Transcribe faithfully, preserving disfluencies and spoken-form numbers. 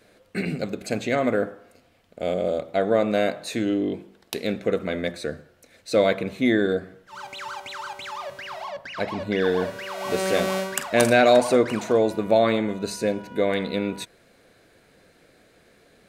of the potentiometer, uh, I run that to the input of my mixer. So I can hear, I can hear the synth. And that also controls the volume of the synth going into